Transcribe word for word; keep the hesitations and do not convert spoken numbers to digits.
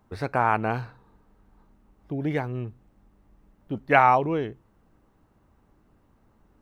เทศกาลนะดูหรือยังหยุดยาวด้วย